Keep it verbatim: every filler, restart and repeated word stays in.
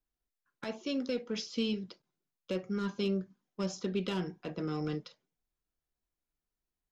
I think they perceived that nothing was to be done at the moment.